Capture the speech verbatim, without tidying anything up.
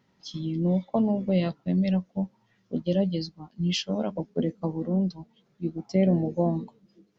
ni uko nubwo yakwemera ko ugeragezwa ntishobora kukureka burundu ngo igutere umugongo